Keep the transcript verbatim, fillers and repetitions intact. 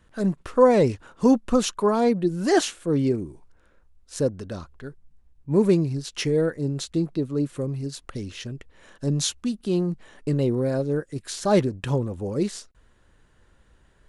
"And pray, who prescribed this for you?" said the doctor, moving his chair instinctively from his patient, and speaking in a rather excited tone of voice.